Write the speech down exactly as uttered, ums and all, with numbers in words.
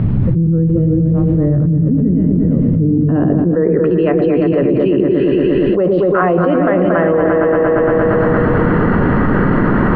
Uh, convert your P D F to your D W G, which I did find in my